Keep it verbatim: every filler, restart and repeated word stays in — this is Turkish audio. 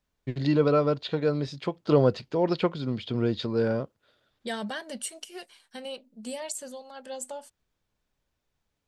Billy ile beraber çıka gelmesi çok dramatikti. Orada çok üzülmüştüm Rachel'a ya. Ya ben de çünkü hani diğer sezonlar biraz daha